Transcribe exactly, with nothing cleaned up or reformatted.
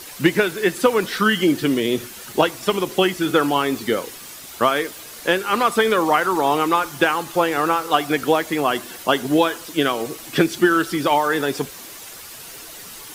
because it's so intriguing to me, like some of the places their minds go, right? And I'm not saying they're right or wrong. I'm not downplaying or not like neglecting like like what, you know, conspiracies are or anything. So